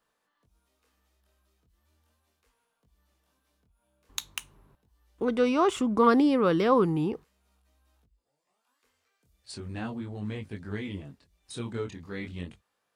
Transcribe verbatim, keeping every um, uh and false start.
Òjò yóò ṣú gan ní ìrọ̀lẹ́ òní. So now we will make the gradient. So go to gradient.